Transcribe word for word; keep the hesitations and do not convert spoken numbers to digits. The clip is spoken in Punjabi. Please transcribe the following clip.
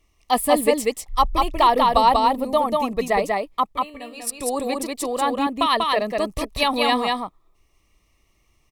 ਅਸਲ ਵਿੱਚ ਆਪਣੇ ਕਾਰੋਬਾਰ ਨੂੰ ਵਧਾਉਣ ਦੀ ਬਜਾਏ ਆਪਣੇ ਨਵੇਂ ਸਟੋਰ ਵਿੱਚ ਚੋਰਾਂ ਦੀ ਭਾਲ ਕਰਨ ਤੋਂ ਥੱਕਿਆ ਹੋਇਆ ਹਾਂ।